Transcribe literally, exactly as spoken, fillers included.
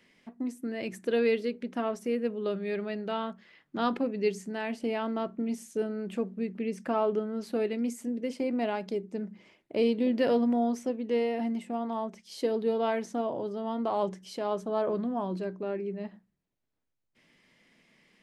Yapmışsın, ekstra verecek bir tavsiye de bulamıyorum. Hani daha ne yapabilirsin? Her şeyi anlatmışsın. Çok büyük bir risk aldığını söylemişsin. Bir de şeyi merak ettim. Eylül'de alım olsa bile hani şu an altı kişi alıyorlarsa o zaman da altı kişi alsalar onu mu alacaklar yine?